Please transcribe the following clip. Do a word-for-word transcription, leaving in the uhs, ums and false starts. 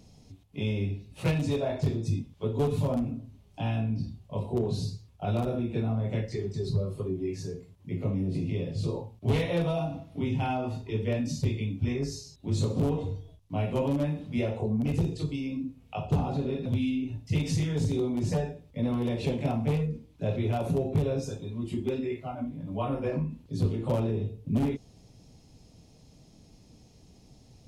a frenzy of activity, but good fun, and of course, a lot of economic activity as well for the basic the community here. So wherever we have events taking place, we support my government. We are committed to being a part of it. We take seriously when we said in our election campaign that we have four pillars in which we build the economy, and one of them is what we call a new